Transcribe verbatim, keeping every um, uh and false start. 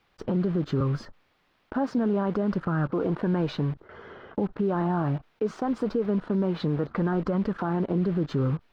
individuals. Personally identifiable information, or P I I, is sensitive information that can identify an individual.